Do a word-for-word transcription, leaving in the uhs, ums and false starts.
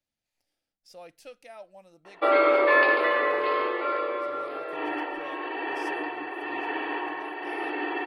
So I took out one of the big freezers so that I could just put the serving freezer in it.